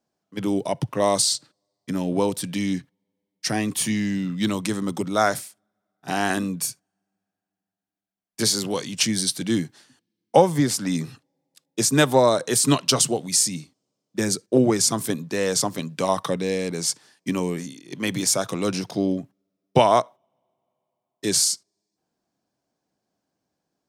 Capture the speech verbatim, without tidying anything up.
middle, upper class, you know, well-to-do, trying to, you know, give him a good life. And this is what he chooses to do. Obviously, it's never, it's not just what we see. There's always something there, something darker there. There's, you know, maybe it's psychological, but it's